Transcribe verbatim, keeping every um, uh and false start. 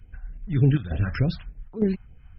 You can do that, I trust.